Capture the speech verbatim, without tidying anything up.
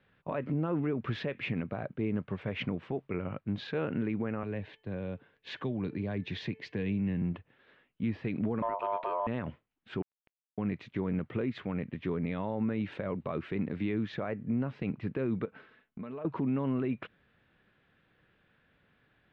I had no real perception about being a professional footballer, and certainly when I left uh, school at the age of sixteen, and you think, what am I going to do now? So I wanted to join the police, wanted to join the army, failed both interviews, so I had nothing to do. But my local non-league